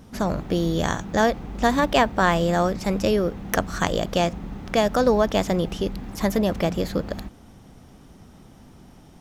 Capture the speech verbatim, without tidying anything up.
สองปีอะแล้วแล้วถ้าแกไปแล้วฉันจะอยู่กับใครอะแกแกก็รู้ว่าแกสนิทที่ฉันสนิทกับแกที่สุดอะ